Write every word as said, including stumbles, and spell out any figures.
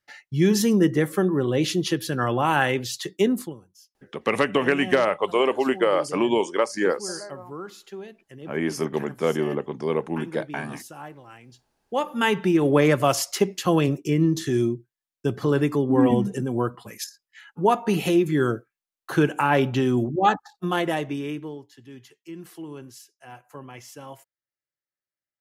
using the different relationships in our lives to influence. Perfecto, Angélica, Contadora Pública, saludos, gracias. Ahí está el comentario de la Contadora Pública. What might be a way of us tiptoeing into the political world mm-hmm. in the workplace? What behavior could I do? What might I be able to do to influence uh, for myself